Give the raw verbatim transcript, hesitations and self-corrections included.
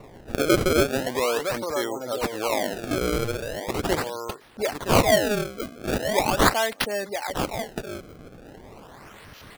So this is going to go into as well. Or, yeah. Yeah, I'll start to, yeah, I